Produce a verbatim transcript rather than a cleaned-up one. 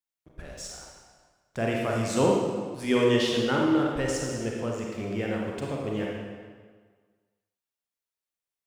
pesa. Taarifa hizo zionyeshe namna pesa zimekuwa zikiingia na kutoka kwenye